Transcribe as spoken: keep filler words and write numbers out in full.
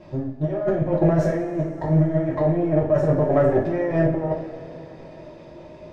Llevar un poco más ahí, convivir conmigo, pasar un poco más de tiempo.